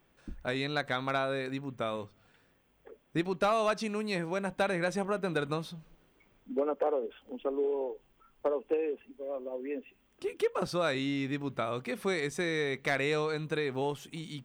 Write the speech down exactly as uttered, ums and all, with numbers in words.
ahí en la Cámara de Diputados. Diputado Bachi Núñez, buenas tardes, gracias por atendernos. Buenas tardes, un saludo para ustedes y para la audiencia. ¿Qué, qué pasó ahí, diputado? ¿Qué fue ese careo entre vos y, y